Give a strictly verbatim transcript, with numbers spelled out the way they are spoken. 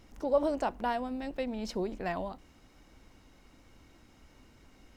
กูก็เพิ่งจับได้ว่าแม่งไปมีชู้อีกแล้วอะ